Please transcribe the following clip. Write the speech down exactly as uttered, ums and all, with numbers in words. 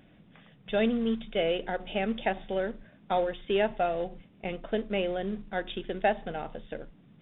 Joining me today are Pam Kessler, our C F O, and Clint Malin, our Chief Investment Officer.